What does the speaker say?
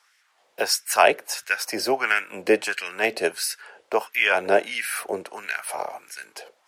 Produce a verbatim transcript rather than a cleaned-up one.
Es zeigt, dass die sogenannten Digital Natives doch eher naiv und unerfahren sind.